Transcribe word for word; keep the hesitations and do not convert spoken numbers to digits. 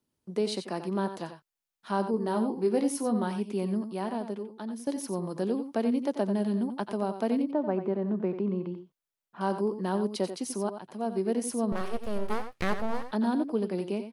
ಉದ್ದೇಶಕ್ಕಾಗಿ ಮಾತ್ರ. ಹಾಗೂ ನಾವು ವಿವರಿಸುವ ಮಾಹಿತಿಯನ್ನು ಯಾರಾದರೂ ಅನುಸರಿಸುವ ಮೊದಲು ಪರಿಣಿತ ತಜ್ಞರನ್ನು ಅಥವಾ ಪರಿಣಿತ ವೈದ್ಯರನ್ನು ಭೇಟಿ ನೀಡಿ. ಹಾಗೂ ನಾವು ಚರ್ಚಿಸುವ ಅಥವಾ ವಿವರಿಸುವ ಮಾಹಿತಿಯಿಂದ ಅನಾನುಕೂಲಗಳಿಗೆ